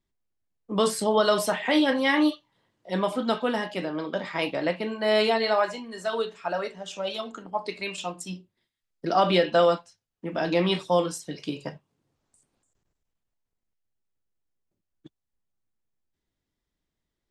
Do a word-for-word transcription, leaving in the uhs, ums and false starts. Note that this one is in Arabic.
بص، هو لو صحيا يعني المفروض ناكلها كده من غير حاجة، لكن آه، يعني لو عايزين نزود حلاوتها شوية ممكن نحط كريم شانتيه الأبيض دوت، يبقى جميل خالص في الكيكة.